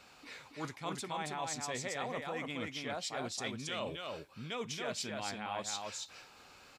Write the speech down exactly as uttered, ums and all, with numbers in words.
Or to come, or to, to my, my house and say, hey, I want to play a game of chess, I would say, no, no, no chess in my house.